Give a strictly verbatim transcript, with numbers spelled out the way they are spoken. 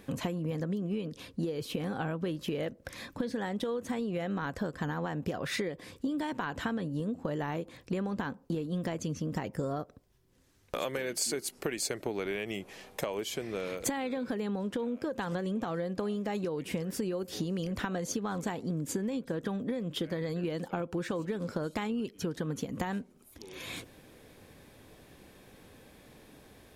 参议员的命运也悬而未决。昆士兰州参议员马特·卡纳万表示，应该把他们赢回来，联盟党也应该进行改革。I mean, it's it's pretty simple that in any coalition, the 在任何联盟中，各党的领导人都应该有权自由提名他们希望在影子内阁中任职的人员，而不受任何干预，就这么简单。